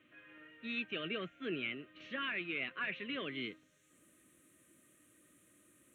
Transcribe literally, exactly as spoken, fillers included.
一九六四年十二月二十六日。